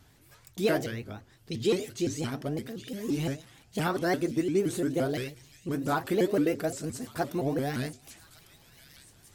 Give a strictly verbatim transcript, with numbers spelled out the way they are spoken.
किया जाएगा। तो ये चीज यहाँ पर निकल के आई है। यहाँ बताया कि दिल्ली विश्वविद्यालय में दाखिले को लेकर संशय खत्म हो गया है।